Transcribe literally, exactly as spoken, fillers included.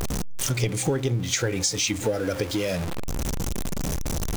Okay, before we get into trading, since you brought it up again,